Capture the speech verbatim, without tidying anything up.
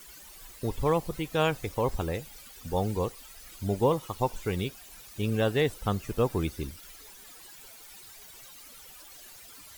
ওঠৰ শতিকাৰ শেষৰ ফালে বংগত মোগল শাসক শ্ৰেণীক ইংৰাজে স্থানচ্যুত কৰিছিল।